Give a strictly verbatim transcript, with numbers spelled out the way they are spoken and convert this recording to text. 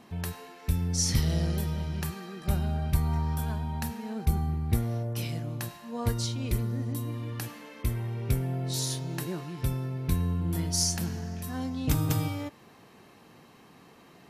생각하면 괴로워지는 수명의 내 사랑이